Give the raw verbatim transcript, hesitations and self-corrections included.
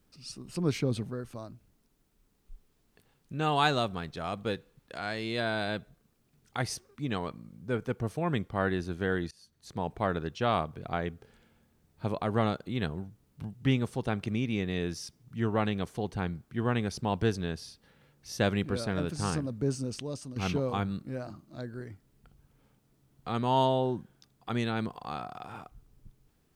Some of the shows are very fun. No, I love my job, but I, uh, I, you know, the the performing part is a very small part of the job. I have, I run a, you know, being a full-time comedian is you're running a full-time, you're running a small business seventy percent yeah, of the time. Emphasis on the business, less on the I'm, show. I'm, yeah, I agree. I'm all, I mean, I'm, uh,